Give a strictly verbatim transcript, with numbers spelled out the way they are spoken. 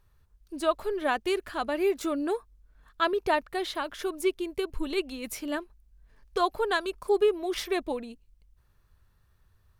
যখন রাতের খাবারের জন্য আমি টাটকা শাকসবজি কিনতে ভুলে গিয়েছিলাম তখন আমি খুবই মুষড়ে পড়ি।